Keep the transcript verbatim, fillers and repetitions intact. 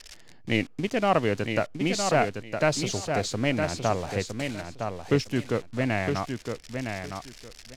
Niin miten arvioit, että niin, missä arvioit, että tässä missä suhteessa mennään tässä tällä hetkellä? Pystyykö Venäjänä, pystyykö Venäjänä